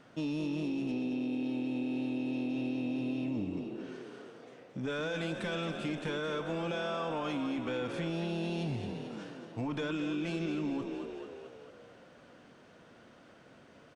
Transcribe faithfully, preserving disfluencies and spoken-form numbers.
ذلك الكتاب لا ريب فيه هدى للمتقين